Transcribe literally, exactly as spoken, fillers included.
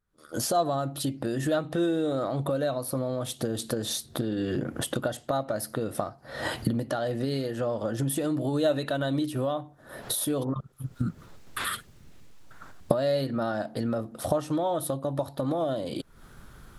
Ça va un petit peu. Je suis un peu en colère en ce moment, je te, je te, je te, je te cache pas parce que, enfin, il m'est arrivé, genre, je me suis embrouillé avec un ami, tu vois, sur, ouais, il m'a, il m'a, franchement, son comportement,